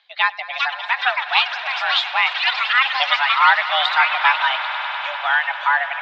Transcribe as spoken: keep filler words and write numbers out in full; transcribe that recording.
You got there because I remember when you first went, there was like articles talking about like you weren't a part of an